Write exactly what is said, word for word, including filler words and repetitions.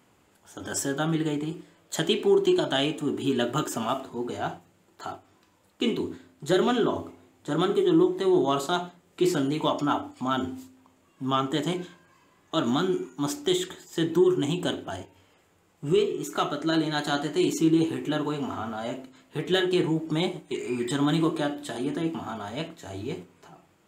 सदस्यता मिल गई थी, क्षतिपूर्ति का दायित्व भी लगभग समाप्त हो गया था। किंतु जर्मन लोग जर्मन के जो लोग थे वो वार्सा की संधि को अपना अपमान मानते थे और मन मस्तिष्क से दूर नहीं कर पाए। वे इसका बदला लेना चाहते थे, इसीलिए हिटलर को एक महानायक हिटलर के रूप में जर्मनी को क्या चाहिए था, एक महानायक चाहिए था।